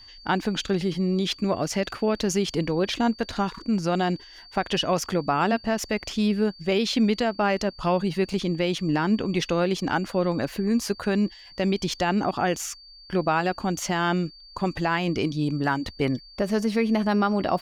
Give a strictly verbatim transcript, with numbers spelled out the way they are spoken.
Anführungsstrichen nicht nur aus Headquarter-Sicht in Deutschland betrachten, sondern faktisch aus globaler Perspektive. Welche Mitarbeiter brauche ich wirklich in welchem Land, um die steuerlichen Anforderungen erfüllen zu können, damit ich dann auch als globaler Konzern compliant in jedem Land bin? Das hört sich wirklich nach einer Mammutaufgabe